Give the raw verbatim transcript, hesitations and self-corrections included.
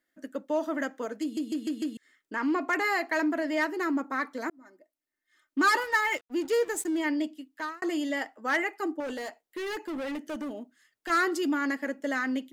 போக விட போறது நம்ம பட கிளம்புறதையாவது நாம பார்க்கலாம் வாங்க. மறுநாள் விஜயதசமி அன்னைக்கு காலையில வழக்கம் போல கிழக்கு வெளுத்ததும் காஞ்சி மாநகரத்துல அன்னைக்கு